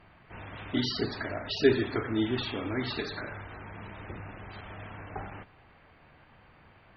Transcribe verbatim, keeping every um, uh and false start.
一節から、出エジプト記にじゅっ章の一節から。